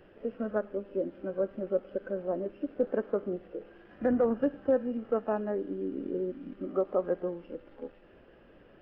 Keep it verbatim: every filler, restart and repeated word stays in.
Jesteśmy bardzo wdzięczne właśnie za przekazanie. Wszyscy pracownicy będą wysterylizowane i gotowe do użytku.